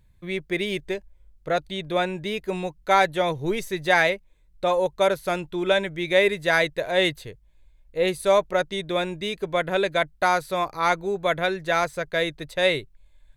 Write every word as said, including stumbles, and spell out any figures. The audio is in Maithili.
विपरीत, प्रतिद्वंद्वीक मुक्का जँ हुसि जाय तऽ ओकर सन्तुलन बिगड़ि जाइत अछि, एहिसँ प्रतिद्वंद्वीक बढ़ल गट्टासँ आगू बढ़ल जा सकैत छै।